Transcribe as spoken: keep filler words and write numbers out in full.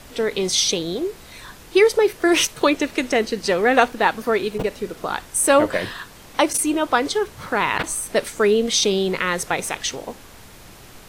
is Shane. Here's my first point of contention, Joe, right off the bat before I even get through the plot. So, okay. I've seen a bunch of press that frame Shane as bisexual.